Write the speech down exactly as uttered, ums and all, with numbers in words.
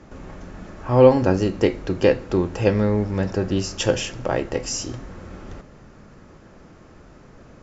how long does it take to get to Tamil Methodist Church by taxi